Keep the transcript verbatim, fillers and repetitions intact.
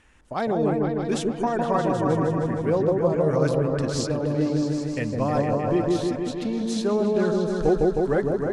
Finally, Finally this hard-hearted woman prevailed upon her husband to sell me and buy a big sixteen-cylinder Pope Gregory